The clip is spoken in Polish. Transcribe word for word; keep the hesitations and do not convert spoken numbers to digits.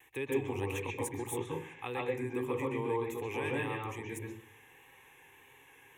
tytuł, może jakiś opis kursu, ale gdy dochodzi do jego tworzenia, a później